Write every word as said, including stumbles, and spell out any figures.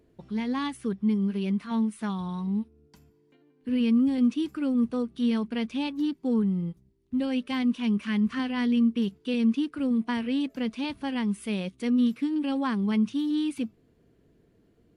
และล่าสุดหนึ่งเหรียญทองสองเหรียญเงินที่กรุงโตเกียวประเทศญี่ปุ่นโดยการแข่งขันพาราลิมปิกเกมที่กรุงปารีสประเทศฝรั่งเศสจะมีขึ้นระหว่างวันที่ยี่สิบ